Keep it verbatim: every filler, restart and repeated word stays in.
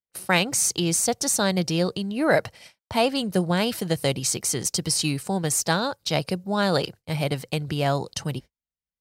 francs is set to sign a deal in Europe, paving the way for the thirty-sixers to pursue former star Jacob Wiley ahead of N B L twenty.